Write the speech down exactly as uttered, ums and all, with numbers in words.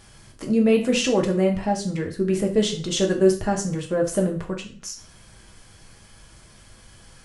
that you made for sure to land passengers would be sufficient to show that those passengers were of some importance.